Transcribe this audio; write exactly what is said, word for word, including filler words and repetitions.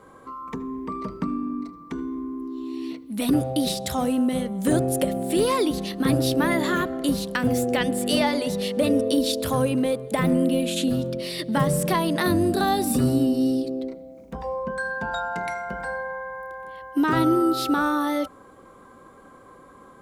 Wenn ich träume, wird's gefährlich. Manchmal hab ich Angst, ganz ehrlich. Wenn ich träume, dann geschieht, was kein anderer sieht. Manchmal